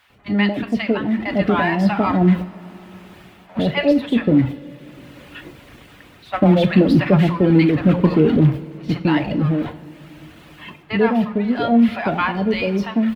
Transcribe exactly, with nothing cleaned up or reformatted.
Min mand fortæller, at det drejer sig om vores ældste søn, som vores mellemste har fået liggende på gulvet i sin lejlighed. Lidt er forvirret, for jeg rettede data